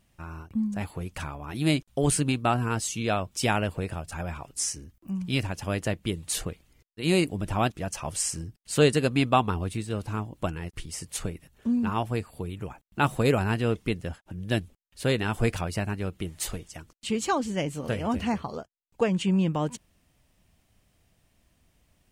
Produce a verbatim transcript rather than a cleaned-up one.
啊，再回烤啊，因为欧式面包它需要加了回烤才会好吃，嗯，因为它才会再变脆。因为我们台湾比较潮湿，所以这个面包买回去之后，它本来皮是脆的，嗯，然后会回软，那回软它就会变得很嫩，所以你要回烤一下，它就会变脆。这样诀窍是在这里，然后太好了，冠军面包。